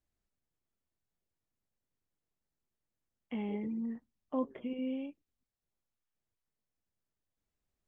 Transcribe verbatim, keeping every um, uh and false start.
À, ok.